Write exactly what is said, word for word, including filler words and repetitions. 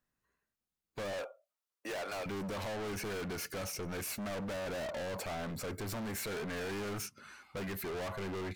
But yeah, no, dude, the hallways here are disgusting. They smell bad at all times. Like, there's only certain areas, like if you're walking to go